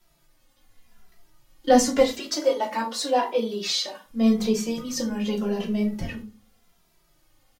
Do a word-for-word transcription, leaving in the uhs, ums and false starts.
La superficie della capsula è liscia, mentre i semi sono regolarmente ru.